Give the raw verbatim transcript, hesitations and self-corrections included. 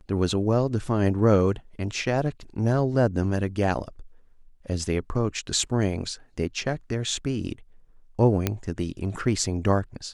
There was a well-defined road, and Shattuck now led them at a gallop. As they approached the springs, they checked their speed, owing to the increasing darkness.